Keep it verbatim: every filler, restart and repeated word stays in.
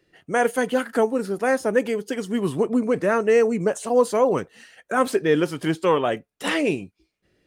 Matter of fact, y'all can come with us because last time they gave us tickets, we was we went down there, we met so and so, and I'm sitting there listening to this story like, dang,